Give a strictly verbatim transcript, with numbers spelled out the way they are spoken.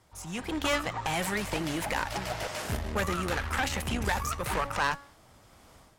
So you can give everything you've got. Whether you want to crush a few reps before class,